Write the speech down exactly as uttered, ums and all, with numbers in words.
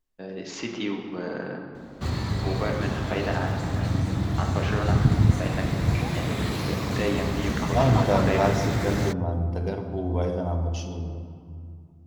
آه، السيتي و- آه، وبايرن ميونخ بعيدا عن عن برشلونة في أي حاجة. يعني ده يملي لا، انت الموضوع انت دايما. عايز تتكلم عن تجاربه بعيدا عن برشلونة.